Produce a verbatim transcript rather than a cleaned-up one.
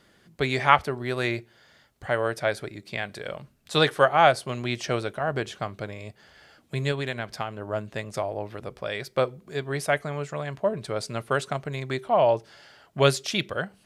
But you have to really prioritize what you can do. So like for us, when we chose a garbage company, we knew we didn't have time to run things all over the place, but it, recycling was really important to us. And the first company we called was cheaper.